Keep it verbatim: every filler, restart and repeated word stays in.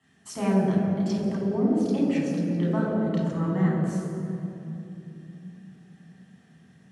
stand them and take the warmest interest in the development of the romance.